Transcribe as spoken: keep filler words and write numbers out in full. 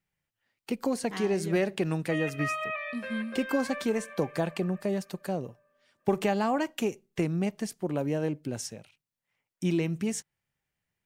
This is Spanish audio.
¿Qué cosa ah, quieres yo... ver que nunca hayas visto? Uh-huh. ¿Qué cosa quieres tocar que nunca hayas tocado? Porque a la hora que te metes por la vía del placer y le empiezas